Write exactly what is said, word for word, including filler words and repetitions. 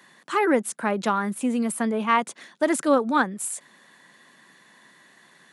"Pirates!" cried John, seizing a Sunday hat. "Let us go at once."